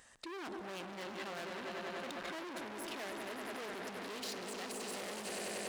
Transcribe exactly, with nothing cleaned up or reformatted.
Do not blame him, however, for departing from his character for the deviations necessary.